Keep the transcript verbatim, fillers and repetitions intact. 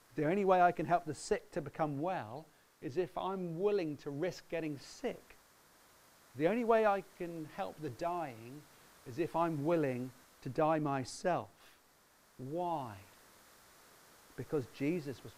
The only way I can help the sick to become well is if I'm willing to risk getting sick. The only way I can help the dying is if I'm willing to die myself. Why? Because Jesus was